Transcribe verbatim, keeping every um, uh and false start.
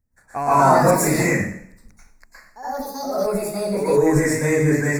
Uh, what's his name? Oh, his name, his name, his name.